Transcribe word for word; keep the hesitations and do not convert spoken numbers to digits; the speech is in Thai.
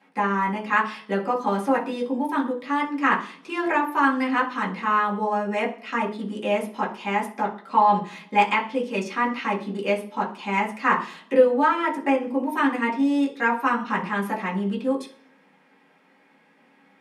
ดานะคะแล้วก็ขอสวัสดีคุณผู้ฟังทุกท่านค่ะที่รับฟังนะคะผ่านทาง ดับเบิลยู ดับเบิลยู ดับเบิลยู ดอท ไทย พี บี เอส พอดแคสต์ ดอท คอม และแอปพลิเคชัน Thai พี บี เอส Podcast ค่ะหรือว่าจะเป็นคุณผู้ฟังนะคะที่รับฟังผ่านทางสถานีวิทยุ